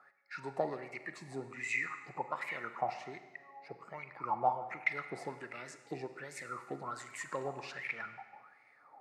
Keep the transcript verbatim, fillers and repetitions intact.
Je détaille avec des petites zones d'usure et pour parfaire le plancher, je prends une couleur marron plus claire que celle de base et je place et refais dans la zone supérieure de chaque lame.